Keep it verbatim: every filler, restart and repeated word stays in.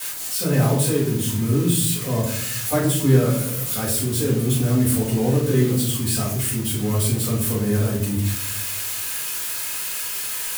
Så havde jeg aftalt, at vi skulle mødes, og faktisk skulle jeg rejse til U S A og mødes med ham i Fort Lauderdale, og så skulle vi sammen flyve til Washington for at være der i de